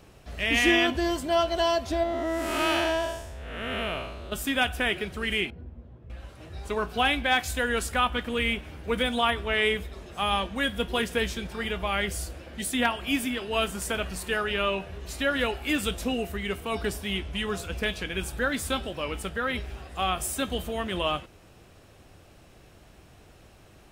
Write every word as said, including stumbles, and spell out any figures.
And shoot this knocking out church. Let's see that take in three D. So we're playing back stereoscopically within Lightwave uh, with the PlayStation three device. You see how easy it was to set up the stereo. Stereo is a tool for you to focus the viewer's attention. It is very simple, though. It's a very uh, simple formula.